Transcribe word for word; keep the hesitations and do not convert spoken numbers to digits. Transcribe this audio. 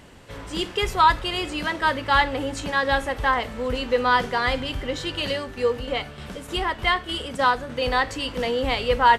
जीभ के स्वाद के लिए जीवन का अधिकार नहीं छीना जा सकता है। बूढ़ी बीमार गाय भी कृषि के लिए उपयोगी है। इसकी हत्या की इजाजत देना ठीक नहीं है। ये भारत